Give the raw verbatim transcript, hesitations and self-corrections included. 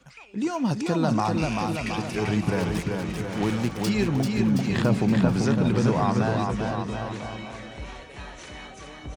اليوم هتكلم عن فكرة الريبراند واللي كتير ممكن يخافوا منها بالذات اللي بدوا أعمال.